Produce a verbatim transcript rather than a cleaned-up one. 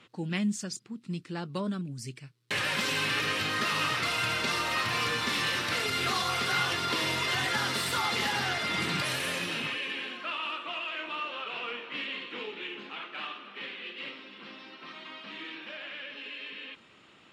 Comença Sputnik, la bona musica.